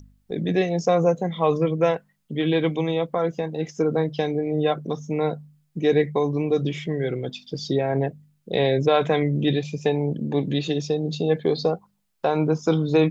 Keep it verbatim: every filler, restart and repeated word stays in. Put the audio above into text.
E, Bir de insan zaten hazırda birileri bunu yaparken ekstradan kendinin yapmasına gerek olduğunu da düşünmüyorum açıkçası. Yani e, zaten birisi senin bu bir şeyi senin için yapıyorsa sen de sırf zevk